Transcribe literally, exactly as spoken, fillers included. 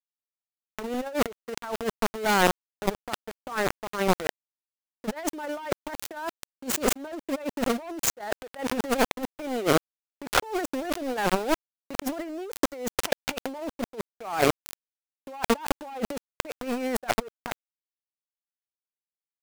And we know this is how we can learn, and the science behind it. So there's my light pressure. You see it's motivated one step, but then he doesn't continue. We call this rhythm level, because what it needs to do is take, take multiple strides. So that's why I just quickly use that with